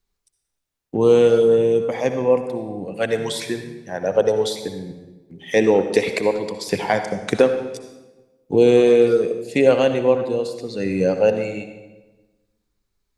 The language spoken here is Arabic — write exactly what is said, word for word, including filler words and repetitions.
وبحب برضو أغاني مسلم، يعني أغاني مسلم حلوة وبتحكي برضو تفاصيل حياتنا وكده. وفي أغاني برضو يا اسطى زي أغاني